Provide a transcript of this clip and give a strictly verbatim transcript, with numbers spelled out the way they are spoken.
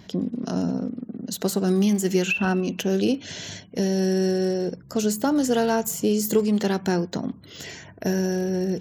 takim sposobem między wierszami, czyli korzystamy z relacji z drugim terapeutą.